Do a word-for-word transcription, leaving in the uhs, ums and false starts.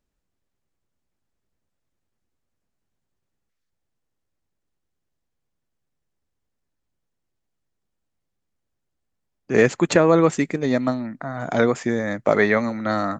He escuchado algo así que le llaman a algo así de pabellón a una,